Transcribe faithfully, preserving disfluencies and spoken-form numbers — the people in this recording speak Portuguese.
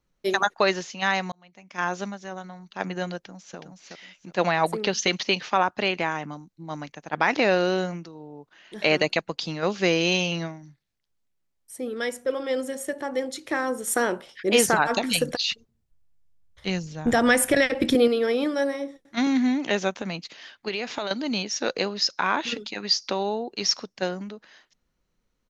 aquela coisa assim, ah, a mamãe tá em casa, mas ela não tá me dando atenção. atenção. Então é algo Sim. que eu sempre tenho que falar pra ele, ah, a mamãe tá trabalhando, uhum. é, daqui a pouquinho eu venho. Sim, mas pelo menos você tá dentro de casa, sabe? Ele Exatamente. sabe que você tá... Exato. Ainda mais que ele é pequenininho ainda, né? Uhum, exatamente. Guria, falando nisso, eu acho hum. que eu estou escutando